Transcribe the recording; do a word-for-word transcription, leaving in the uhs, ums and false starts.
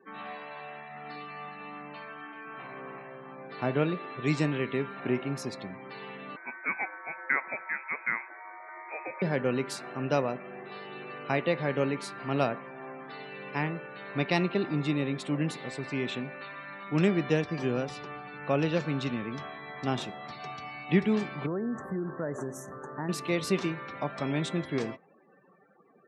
Hydraulic regenerative braking system. Hydraulics Ahmedabad, High-Tech Hydraulics Malad and Mechanical Engineering Students Association, Pune Vidyarthi Grihas, College of Engineering, Nashik. Due to growing fuel prices and scarcity of conventional fuel,